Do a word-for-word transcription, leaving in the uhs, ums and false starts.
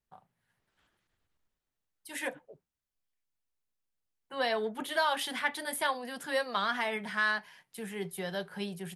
啊，就是对，我不知道是他真的项目就特别忙，还是他就是觉得可以就是